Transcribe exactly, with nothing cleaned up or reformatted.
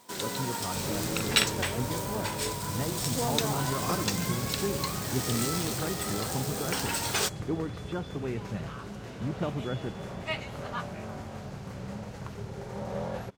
What's in your pocket? And guess what? Now you can call them on your auto insurance too, with the name and price deal from Progressive. It works just the way it sounds. You tell Progressive,